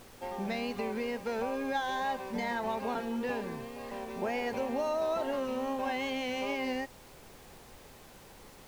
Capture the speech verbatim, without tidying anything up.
May the river rise, now I wonder where the water went.